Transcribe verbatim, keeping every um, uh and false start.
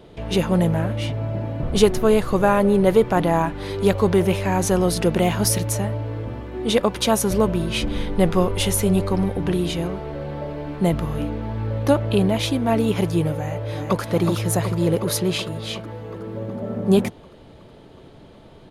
že ho nemáš? Že tvoje chování nevypadá, jako by vycházelo z dobrého srdce? Že občas zlobíš, nebo že jsi někomu ublížil? Neboj, to i naši malí hrdinové, o kterých za chvíli uslyšíš. Něk-